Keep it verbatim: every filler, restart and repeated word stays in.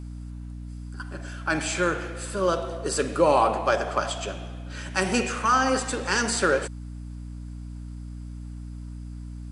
I'm sure Philip is agog by the question, and he tries to answer it